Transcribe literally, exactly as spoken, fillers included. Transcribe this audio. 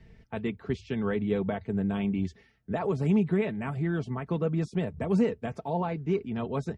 I did Christian radio back in the nineties. That was Amy Grant. Now here's Michael W. Smith. That was it. That's all I did. You know, it wasn't,